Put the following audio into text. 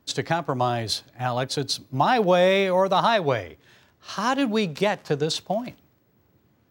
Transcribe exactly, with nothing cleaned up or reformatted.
To compromise, Alex, it's my way or the highway. How did we get to this point?